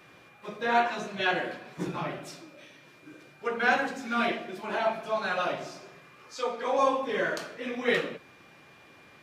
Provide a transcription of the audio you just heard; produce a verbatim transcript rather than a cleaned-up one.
But that doesn't matter tonight. What matters tonight is what happens on that ice. So go out there and win.